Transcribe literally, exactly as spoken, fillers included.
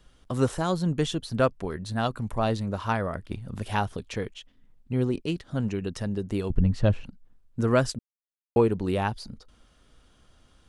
Of the thousand bishops and upwards now comprising the hierarchy of the Catholic Church, nearly eight hundred attended the opening session, the rest unavoidably absent.